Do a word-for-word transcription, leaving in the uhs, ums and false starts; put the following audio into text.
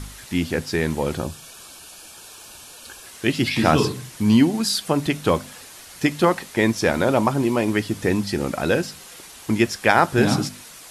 die ich erzählen wollte. Richtig krass. News von TikTok. TikTok kennst du ja, ne? Da machen die immer irgendwelche Tänzchen und alles. Und jetzt gab es, ja. es